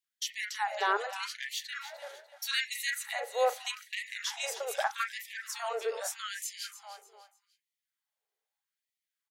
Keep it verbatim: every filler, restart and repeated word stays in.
später namentlich abstimmen. Zu dem Gesetzentwurf liegt ein Entschließungsantrag der Fraktion Bündnis neunzig.